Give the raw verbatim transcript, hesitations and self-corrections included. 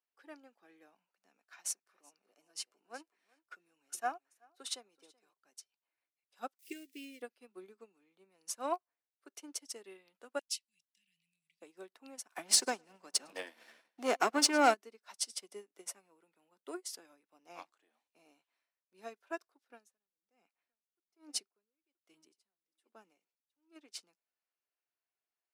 크렘린 권력, 그 다음에 가스프롬, 에너지 부문, 금융회사, 소셜미디어 기업까지 겹겹이 이렇게 몰리고 몰리면서 푸틴 체제를 떠받치고 있다는 걸 우리가 이걸 통해서 알 수가 있는 거죠. 네. 근데 아버지와 아들이 같이 제대 대상에 오른 경우가 또 있어요, 이번에. 아, 그래요? 예, 미하일 프라트코프라는 사람인데 푸틴 집권 일 기 때 이제 이천 년대 초반에 총리를 지냈고